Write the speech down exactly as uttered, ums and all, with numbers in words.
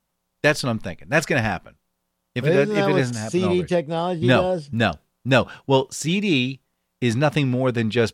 That's what I'm thinking. That's going to happen. If it, if it doesn't happen, C D already. Technology no, does? No, no. Well, C D is nothing more than just